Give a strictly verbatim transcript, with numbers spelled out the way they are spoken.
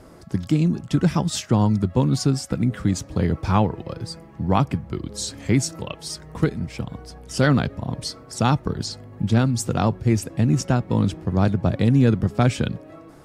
the game due to how strong the bonuses that increased player power was. Rocket boots, haste gloves, crit enchants, Serenite bombs, sappers, gems that outpaced any stat bonus provided by any other profession,